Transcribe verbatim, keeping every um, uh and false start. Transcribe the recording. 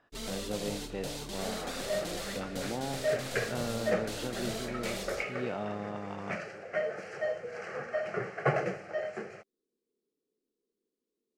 Euh, j'avais une P S trois depuis un moment. Euh, j'avais joué aussi à...